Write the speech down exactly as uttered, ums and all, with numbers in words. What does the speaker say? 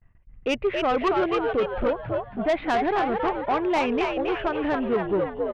এটি সর্বজনীন তথ্য যা সাধারণত অনলাইনে অনুসন্ধানযোগ্য।